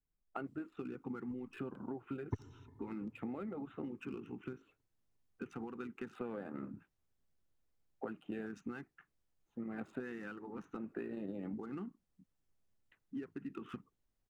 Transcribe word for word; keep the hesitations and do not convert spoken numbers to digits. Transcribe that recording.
Antes solía comer muchos rufles con chamoy, me gustan mucho los rufles. El sabor del queso en cualquier snack se me hace algo bastante bueno y apetitoso.